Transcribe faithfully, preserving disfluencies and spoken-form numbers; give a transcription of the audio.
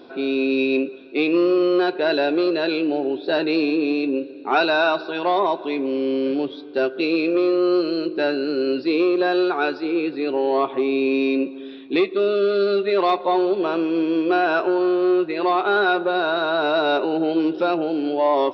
إنك لمن المرسلين على صراط مستقيم تنزيل العزيز الرحيم لتنذر قوما ما أنذر آباؤهم فهم غافلون